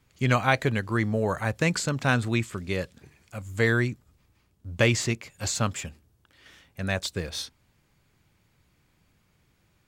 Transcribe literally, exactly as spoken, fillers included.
You know, I couldn't agree more. I think sometimes we forget a very basic assumption, and that's this.